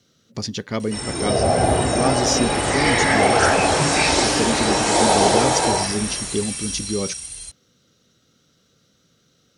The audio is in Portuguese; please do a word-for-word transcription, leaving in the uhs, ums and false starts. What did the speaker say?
o paciente acaba indo para casa quase sempre com antibiótico, diferente das outras modalidades, que às vezes a gente interrompe o antibiótico